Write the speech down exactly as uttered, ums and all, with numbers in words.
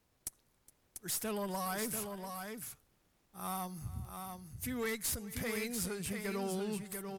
We're still alive. We're still alive. Um, um, few aches and pains as you get old.